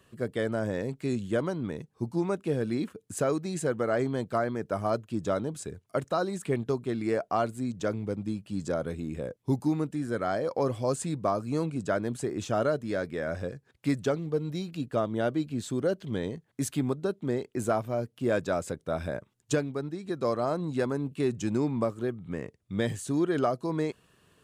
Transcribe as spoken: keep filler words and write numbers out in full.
का कहना है कि यमन में हुकूमत के हलीफ सऊदी सरबराही में कायम इत्तेहाद की जानिब से अड़तालीस घंटों के लिए आर्जी जंग बंदी की जा रही है। हुकूमती ज़राए और हौसी बागियों की जानिब से इशारा दिया गया है कि जंग बंदी की कामयाबी की सूरत में इसकी मुद्दत में इजाफा किया जा सकता है। जंग बंदी के दौरान यमन के जुनूब मगरिब में महसूर इलाकों में